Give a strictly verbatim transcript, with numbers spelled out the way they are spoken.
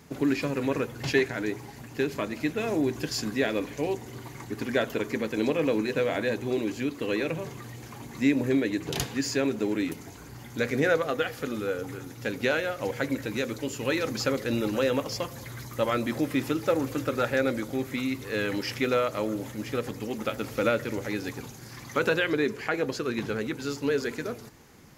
وكل شهر مره تشيك عليه، ترفع دي كده وتغسل دي على الحوض وترجع تركبها تاني مره، لو لقيتها عليها دهون وزيوت تغيرها. دي مهمه جدا، دي الصيانه الدوريه. لكن هنا بقى ضعف الثلجايه او حجم الثلجايه بيكون صغير بسبب ان الميه ناقصه. طبعا بيكون في فلتر، والفلتر ده احيانا بيكون فيه مشكله او مشكله في الضغوط بتاعت الفلاتر وحاجات زي كده. فانت هتعمل ايه؟ بحاجه بسيطه جدا، هتجيب ازازه ميه زي كده